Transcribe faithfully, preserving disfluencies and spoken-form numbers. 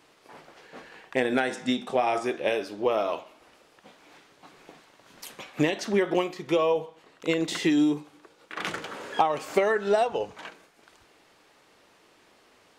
and a nice deep closet as well. Next, we are going to go into our third level.